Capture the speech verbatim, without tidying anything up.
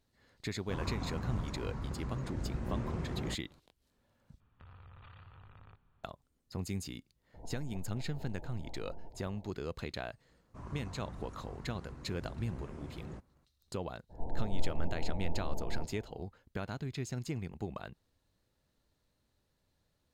这是为了震慑抗议者以及帮助警方控制局势。从今起，想隐藏身份的抗议者将不得佩戴面罩或口罩等遮挡面部的物品。昨晚，抗议者们戴上面罩走上街头，表达对这项禁令的不满。